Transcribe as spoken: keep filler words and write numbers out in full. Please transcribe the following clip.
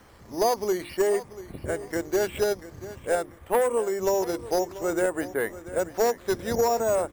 lovely shape and condition, and totally loaded, folks, with everything. And folks, if you want to